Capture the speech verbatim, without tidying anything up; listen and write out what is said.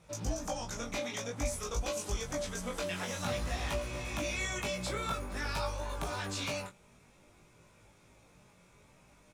Move on, cause I'm giving you the piece of the puzzle, so your picture is perfect, how you like that? Hear the truth now, watch it.